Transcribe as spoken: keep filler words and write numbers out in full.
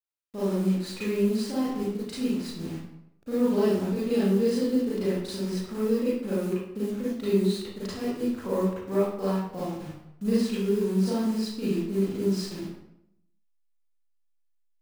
While the extreme slightly fatigues me, for although I again visited the depths of this prolific road and produced a tightly corked rock black bottom, Mister Ruin was on his feet in an instant.